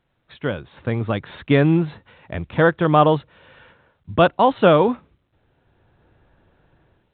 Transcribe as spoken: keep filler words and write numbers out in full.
extras, things like skins and character models, but also